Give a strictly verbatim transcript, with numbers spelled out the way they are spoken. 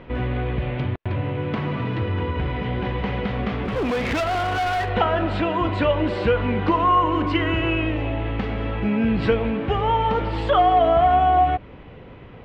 为何来判处终身孤寂？真不错。